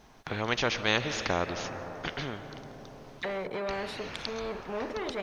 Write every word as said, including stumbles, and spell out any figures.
Eu realmente acho bem arriscado, assim. É, eu acho que muita gente